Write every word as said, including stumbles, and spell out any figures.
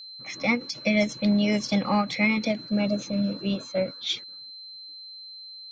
To some extent, it has been used in alternative medicine research.